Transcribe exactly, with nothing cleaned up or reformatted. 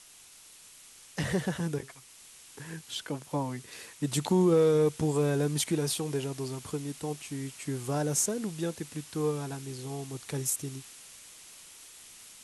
D'accord, je comprends, oui. Et du coup, euh, pour euh, la musculation, déjà, dans un premier temps, tu, tu vas à la salle ou bien tu es plutôt à la maison en mode calisthénie?